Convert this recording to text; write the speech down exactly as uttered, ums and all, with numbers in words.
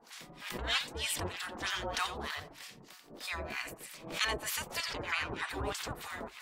Maggie's been John Dolan. Here it is. And it's assisted in your are going to perform